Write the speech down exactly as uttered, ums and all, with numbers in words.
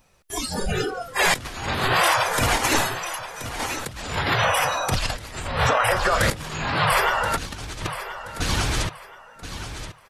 Target coming.